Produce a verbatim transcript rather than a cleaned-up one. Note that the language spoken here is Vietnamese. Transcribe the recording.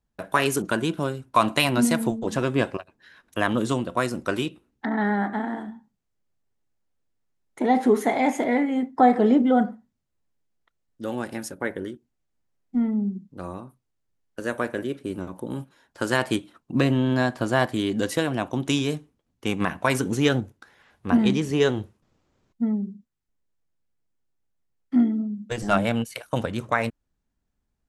quay dựng clip thôi, content nó sẽ phục vụ cho cái việc là làm nội dung để quay dựng clip. À, à, thế là chú sẽ sẽ quay clip luôn. Đúng rồi, em sẽ quay clip Ừ. đó. Thật ra quay clip thì nó cũng, thật ra thì bên thật ra thì đợt trước em làm công ty ấy thì mảng quay dựng riêng, Ừ. mảng edit riêng. Ừ. Ừ. Bây giờ Đấy. em sẽ không phải đi quay,